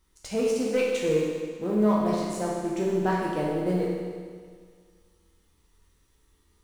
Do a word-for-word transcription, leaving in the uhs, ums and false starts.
Tasted victory will not let itself be driven back again within it.